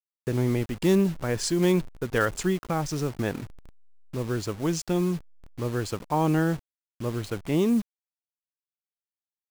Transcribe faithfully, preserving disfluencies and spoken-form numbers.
then we may begin by assuming that there are three classes of men: lovers of wisdom, lovers of honor, lovers of gain.